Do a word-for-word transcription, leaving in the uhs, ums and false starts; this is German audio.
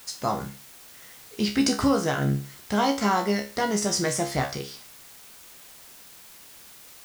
zu bauen. Ich biete Kurse an. Drei Tage, dann ist das Messer fertig.